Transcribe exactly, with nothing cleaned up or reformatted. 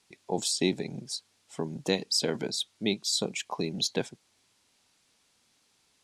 of savings from debt service makes such claims difficult.